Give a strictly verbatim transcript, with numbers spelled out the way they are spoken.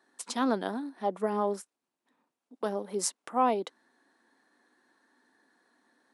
Challoner had roused, well, his pride.